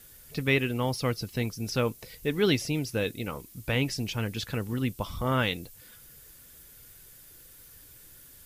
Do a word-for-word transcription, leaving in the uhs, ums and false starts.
activated and all sorts of things. And so it really seems that, you know, banks in China are just kind of really behind